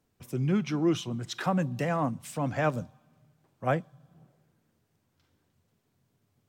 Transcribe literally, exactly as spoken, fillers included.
the New Jerusalem, it's coming down from heaven, right?